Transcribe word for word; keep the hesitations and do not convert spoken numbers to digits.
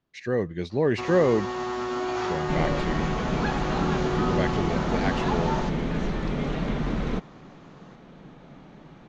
Strode, because Laurie Strode, going back to go back to the, the actual